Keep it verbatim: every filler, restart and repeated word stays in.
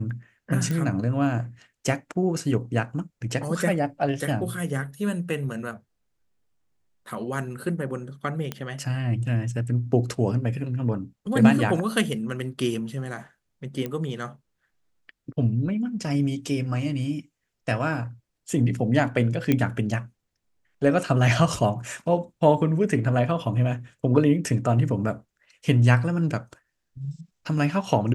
มัอ่านชื่อครับหนังเรื่องว่าแจ็คผู้สยบยักษ์มั้งหรือแจ็คผู้ฆ่าอ๋อแจ็คยักษ์อะไรสักอย่างแจ็คผู้ฆ่ายักษ์ที่มันเป็นเหมือนแบบเถาวัลย์ขึ้นไปบนก้อนเมฆใช่ไหม ใช่ใช่จะเป็นปลูกถั่วขึ้นไปขึ้นข้างบนไปวันนี้คือบ้านยักษ์อ่ะผมก็เคยเห็นมันเป็นเกมใช่ไหมล่ะเป็นเกมก็มีเนาะผมไม่มั่นใจมีเกมไหมอันนี้แต่ว่าสิ่งที่ผมอยากเป็นก็คืออยากเป็นยักษ์แล้วก็ทำลายข้าวของเพราะพอคุณพูดถึงทำลายข้าวของใช่ไหมผมก็เลยนึกถึงตอนที่ผมแบบเห็นยักษ์แล้วมันแบบทำลายข้าวของ